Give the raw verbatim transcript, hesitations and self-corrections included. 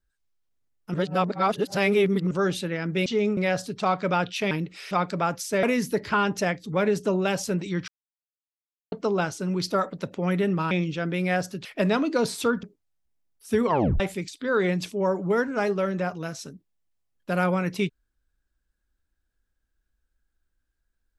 University. I'm being asked to talk about change, talk about say, what is the context? What is the lesson that you're trying to the lesson? We start with the point in mind. I'm being asked to, and then we go search through our life experience for where did I learn that lesson that I want to teach?